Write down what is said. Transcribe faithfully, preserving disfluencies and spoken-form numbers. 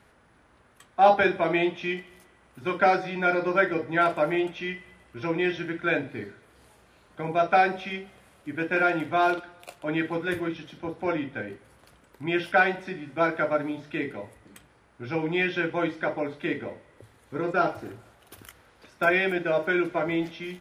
Apel pamięci z okazji Narodowego Dnia Pamięci Żołnierzy Wyklętych, kombatanci i weterani walk o niepodległość Rzeczypospolitej, mieszkańcy Lidzbarka Warmińskiego, żołnierze Wojska Polskiego, rodacy. Wstajemy do apelu pamięci